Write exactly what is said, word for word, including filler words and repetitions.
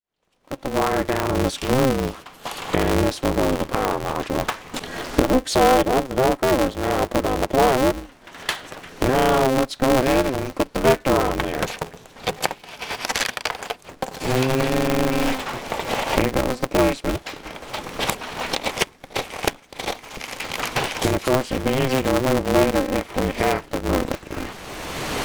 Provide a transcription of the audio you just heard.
Put the wire down in the screw, and this will go to the power module. The hook side of the Velcro is now put on the plug. Now let's go ahead and put the Vector on there. And here goes the placement. And of course it'd be easy to remove later if we have to move it.